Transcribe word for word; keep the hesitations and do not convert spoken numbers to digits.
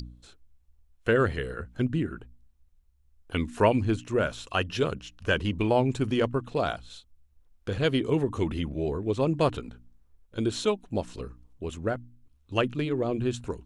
fair hair and beard, and from his dress I judged that he belonged to the upper class. The heavy overcoat he wore was unbuttoned, and the silk muffler was wrapped lightly around his throat.